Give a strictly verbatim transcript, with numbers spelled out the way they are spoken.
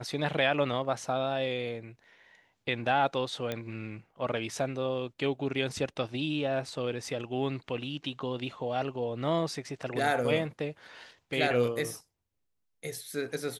es real o no, basada en, en datos o en o revisando qué ocurrió en ciertos días, sobre si algún político dijo algo o no, si existe alguna Claro, fuente, claro, pero es, es, eso es